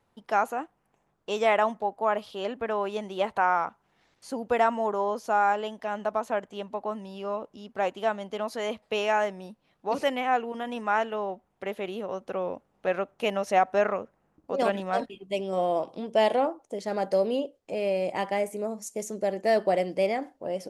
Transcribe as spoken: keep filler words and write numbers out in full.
mi casa. Ella era un poco argel, pero hoy en día está súper amorosa, le encanta pasar tiempo conmigo y prácticamente no se despega de mí. ¿Vos tenés algún animal o preferís otro perro que no sea perro? ¿Otro No, yo animal? también tengo un perro, se llama Tommy. Eh, acá decimos que es un perrito de cuarentena, pues